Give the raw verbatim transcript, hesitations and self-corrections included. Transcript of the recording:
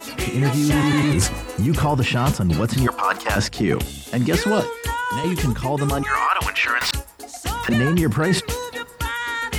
The interviewees, you call the shots on what's in your podcast queue. And guess what? Now you can call them on your auto insurance to name your price